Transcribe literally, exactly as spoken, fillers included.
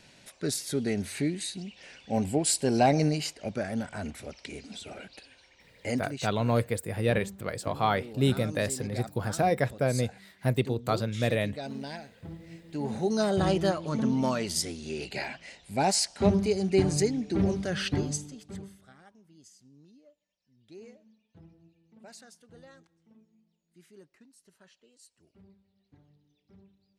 bis zu den Füßen und wusste lange nicht, ob er eine Antwort geben sollte. Täällä on oikeasti ihan järjestävä iso hai liikenteessä, niin sitten kun hän säikähtää, niin hän tiputtaa sen meren. Du Hungerleider und Mäusejäger, was kommt dir in den Sinn? Du unterstehst dich zu fragen, wie es mir geht? Was hast du gelernt? Wie viele Künste verstehst du?